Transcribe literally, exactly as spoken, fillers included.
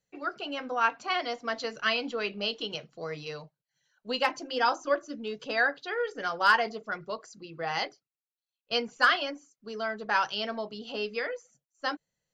working in Block ten as much as I enjoyed making it for you. We got to meet all sorts of new characters and a lot of different books we read. In science, we learned about animal behaviors, some